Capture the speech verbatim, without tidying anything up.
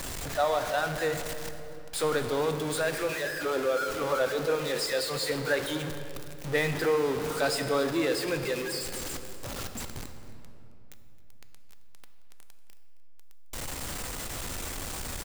Estado bastante, sobre todo tú sabes que lo, lo, los horarios de la universidad son siempre aquí, dentro casi todo el día, ¿sí me entiendes?